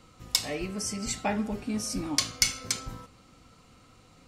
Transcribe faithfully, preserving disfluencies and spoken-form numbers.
Aí vocês espalham um pouquinho assim, ó.